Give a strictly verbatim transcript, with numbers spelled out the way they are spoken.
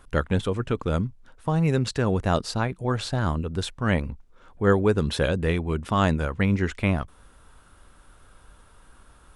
Darkness overtook them, finding them still without sight or sound of the spring, where Witham said they would find the Rangers' camp.